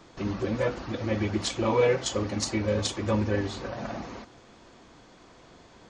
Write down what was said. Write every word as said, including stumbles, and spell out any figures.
in doing that, maybe a bit slower, so we can see the speedometer is uh,